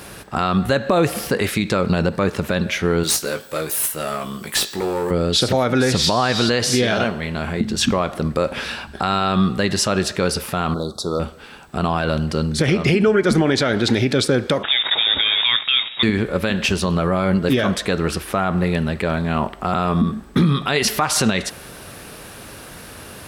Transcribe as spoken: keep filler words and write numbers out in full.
Um, they're both, if you don't know, they're both adventurers. They're both um, explorers, survivalists. Survivalists. Yeah. yeah, I don't really know how you describe them, but um, they decided to go as a family to a, an island. And so he um, he normally does them on his own, doesn't he? He does the doc. Do adventures on their own. They've yeah. come together as a family and they're going out. Um, it's fascinating.